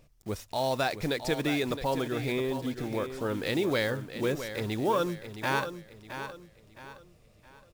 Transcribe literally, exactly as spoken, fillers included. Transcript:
With all that with connectivity all that in the palm of your hand, you can work from anywhere with anyone at